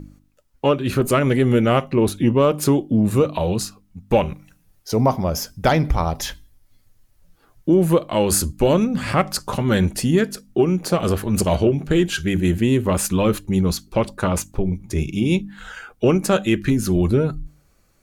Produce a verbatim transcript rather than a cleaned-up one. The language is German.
Und ich würde sagen, dann gehen wir nahtlos über zu Uwe aus Bonn. So machen wir es. Dein Part. Uwe aus Bonn hat kommentiert unter, also auf unserer Homepage w w w punkt wasläuft Bindestrich podcast punkt de unter Episode